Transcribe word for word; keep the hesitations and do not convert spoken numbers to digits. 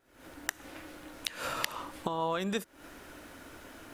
Uh, in this